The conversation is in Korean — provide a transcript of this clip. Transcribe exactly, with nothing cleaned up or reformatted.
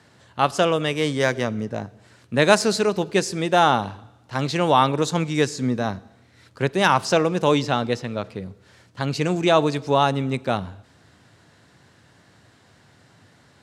압살롬에게 이야기합니다. 내가 스스로 돕겠습니다. 당신을 왕으로 섬기겠습니다. 그랬더니 압살롬이 더 이상하게 생각해요. 당신은 우리 아버지 부하 아닙니까?